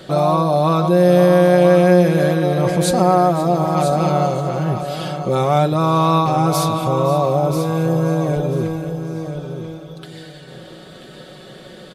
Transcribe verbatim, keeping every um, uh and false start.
الحسين وعلى أصحابه